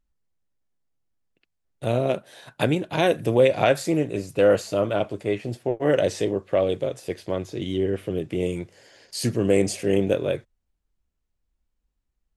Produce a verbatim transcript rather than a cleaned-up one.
Uh, I mean, I the way I've seen it is there are some applications for it. I say we're probably about six months, a year from it being super mainstream that like